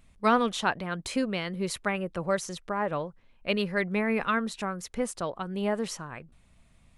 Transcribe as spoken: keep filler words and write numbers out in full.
Ronald shot down two men who sprang at the horse's bridle, and he heard Mary Armstrong's pistol on the other side.